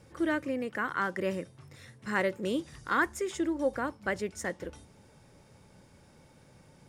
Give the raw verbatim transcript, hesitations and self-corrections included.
खुराक लेने का आग्रह। भारत में आज से शुरू होगा बजट सत्र।